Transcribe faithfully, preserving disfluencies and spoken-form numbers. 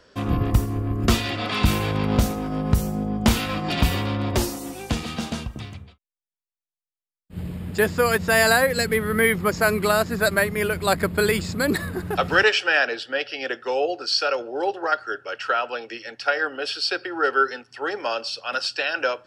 Just thought I'd say hello. Let me remove my sunglasses that make me look like a policeman. A British man is making it a goal to set a world record by traveling the entire Mississippi River in three months on a stand-up